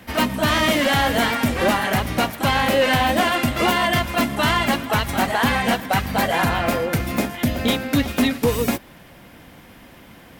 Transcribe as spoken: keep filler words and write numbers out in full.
И пусть любовь